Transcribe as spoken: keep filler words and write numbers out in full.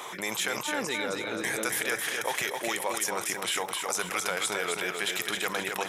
Nincsen. Ez igaz, igaz. Tehát figyelj, oké, új vakcina típusok, az egy brutális előrelépés, ki tudja mennyi